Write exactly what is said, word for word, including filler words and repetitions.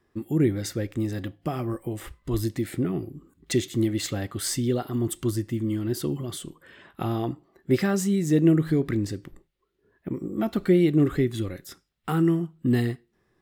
Uri ve své knize The Power of Positive No v češtině vyšla jako Síla a moc pozitivního nesouhlasu a vychází z jednoduchého principu. Má takový jednoduchý vzorec. Ano, ne,